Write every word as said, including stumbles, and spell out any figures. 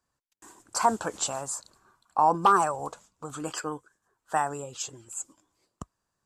Temperatures are mild with little variations.